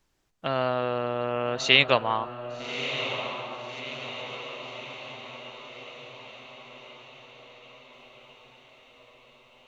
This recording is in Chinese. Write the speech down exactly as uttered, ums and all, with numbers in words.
呃，谐音梗吗？谐音梗吗？谐音梗或者非谐音梗都可以。